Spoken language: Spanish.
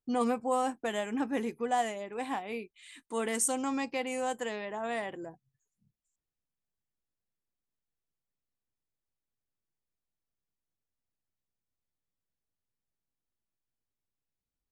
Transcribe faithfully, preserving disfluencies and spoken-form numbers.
no me puedo esperar una película de héroes ahí. Por eso no me he querido atrever a verla.